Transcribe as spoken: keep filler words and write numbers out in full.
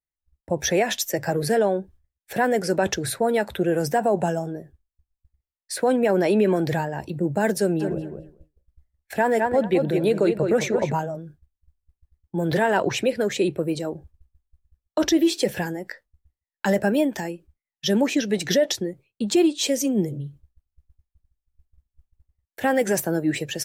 Po przejażdżce karuzelą Franek zobaczył słonia, który rozdawał balony. Słoń miał na imię Mądrala i był bardzo miły. Franek podbiegł do niego i poprosił o balon. Mądrala uśmiechnął się i powiedział: Oczywiście, Franek, ale pamiętaj, że musisz być grzeczny i dzielić się z innymi. Franek zastanowił się przez